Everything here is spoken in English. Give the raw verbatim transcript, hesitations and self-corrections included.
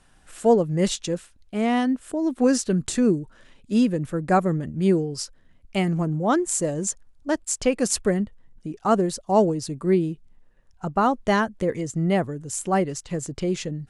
full of mischief and full of wisdom too, even for government mules. And when one says, "Let's take a sprint," the others always agree. About that there is never the slightest hesitation.